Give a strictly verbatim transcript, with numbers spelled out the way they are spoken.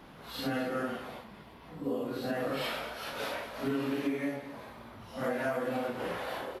Sniper. Love the sniper. Really good again. Alright, now we're done.